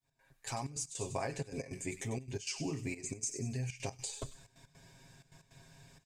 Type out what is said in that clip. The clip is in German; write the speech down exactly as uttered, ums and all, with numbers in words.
kam es zur weiteren Entwicklung des Schulwesens in der Stadt.